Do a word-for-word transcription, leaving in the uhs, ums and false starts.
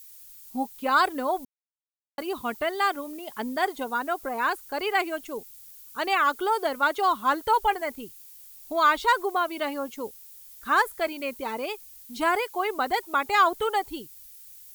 હું ક્યારનો મારી હોટલના રૂમની અંદર જવાનો પ્રયાસ કરી રહ્યો છું, અને આગલો દરવાજો હાલતો પણ નથી. હું આશા ગુમાવી રહ્યો છું, ખાસ કરીને ત્યારે જ્યારે કોઈ મદદ માટે આવતું નથી.